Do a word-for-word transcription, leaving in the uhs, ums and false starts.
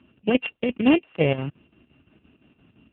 which it meant to.